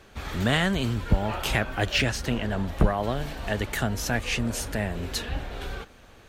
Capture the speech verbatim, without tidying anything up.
Man in ball cap adjusting an umbrella at a concession stand.